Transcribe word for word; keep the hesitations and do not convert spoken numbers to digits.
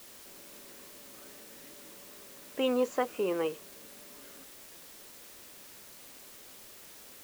ты не с афиной